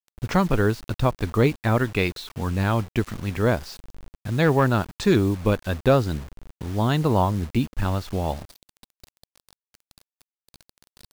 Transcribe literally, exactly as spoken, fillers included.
The trumpeters atop the great outer gates were now differently dressed, and there were not two, but a dozen, lined along the deep palace walls.